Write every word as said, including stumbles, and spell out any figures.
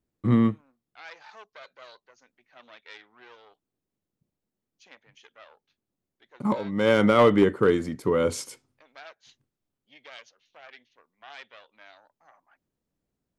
Mhm. I hope that belt doesn't become like a real championship belt because Oh that's man, that would be a crazy twist. and that's you guys are fighting for my belt now. Oh my